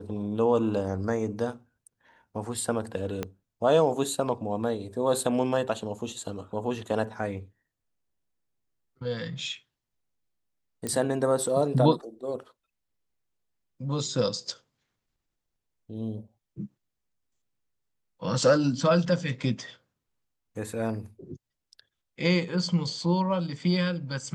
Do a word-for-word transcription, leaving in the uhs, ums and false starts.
اللي هو الميت ده ما فيهوش سمك تقريبا. ايوه ما فيهوش سمك، ما هو ميت، هو يسموه ميت عشان ما فيهوش سمك، ما فيهوش كائنات حية. ماشي. اسألني انت بقى سؤال، انت عليك ب- الدور. بص يا اسطى، امم هو سؤال سؤال تافه كده. اسألني. ايه اسم الصورة اللي فيها البسملة